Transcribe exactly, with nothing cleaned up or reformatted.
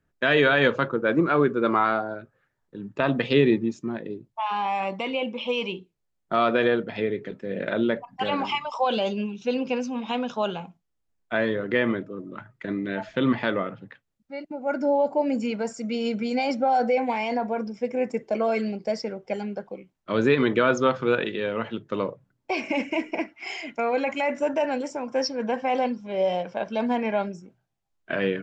ايوه ايوه فاكره، ده قديم قوي، ده ده مع بتاع البحيري، دي اسمها ايه؟ بتاع داليا البحيري. اه داليا البحيري كانت قال لك. طالع محامي خلع، الفيلم كان اسمه محامي خلع. ايوه جامد والله، كان فيلم حلو على فكره. فيلم برضه هو كوميدي، بس بي... بيناقش بقى قضية معينة برضه، فكرة الطلاق المنتشر والكلام ده كله. هو زهق من الجواز بقى فبدأ يروح للطلاق. بقول لك لا تصدق، انا لسه مكتشفة ده فعلا في في افلام هاني رمزي. ايوه